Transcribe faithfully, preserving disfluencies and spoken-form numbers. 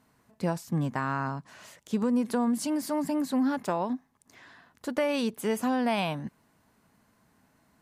되었습니다. 기분이 좀 싱숭생숭하죠? 투데이 이즈 설렘.